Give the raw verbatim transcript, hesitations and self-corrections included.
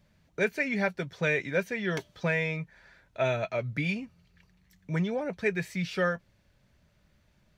let's say you have to play, let's say you're playing uh, a B. When you want to play the C sharp,